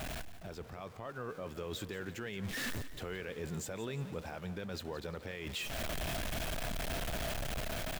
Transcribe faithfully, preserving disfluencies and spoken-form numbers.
As a proud partner of those who dare to dream, Toyota isn't settling with having them as words on a page.